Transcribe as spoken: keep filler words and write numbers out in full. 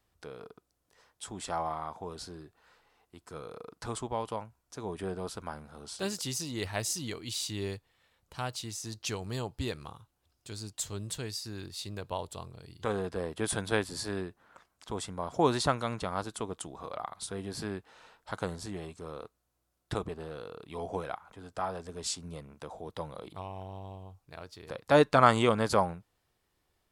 的促销啊，或者是一个特殊包装，这个我觉得都是蛮合适的。但是其实也还是有一些，它其实酒没有变嘛，就是纯粹是新的包装而已。对对对，就纯粹只是做新包装，或者是像刚刚讲，它是做个组合啦，所以就是它可能是有一个特别的优惠啦，就是搭的这个新年的活动而已。哦，了解。对，但当然也有那种